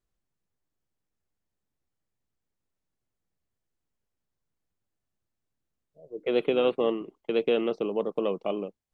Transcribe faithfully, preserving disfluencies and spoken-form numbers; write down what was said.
كده كده اصلا كده كده الناس اللي بره كلها بتعلق.